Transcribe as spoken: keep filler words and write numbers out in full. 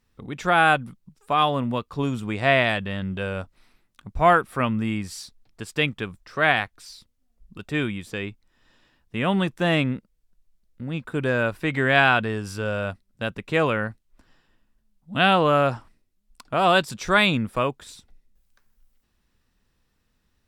We tried following what clues we had, and uh, apart from these distinctive tracks, the two, you see, the only thing we could uh, figure out is uh, that the killer, well, uh, oh, it's a train, folks.